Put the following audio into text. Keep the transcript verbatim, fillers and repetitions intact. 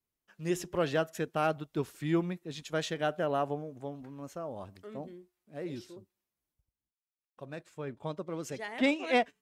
nesse projeto que você tá, do teu filme, que a gente vai chegar até lá, vamos, vamos, vamos nessa ordem. Então, uhum. é Fechou. Isso. Como é que foi? Conta pra você. Já quem é,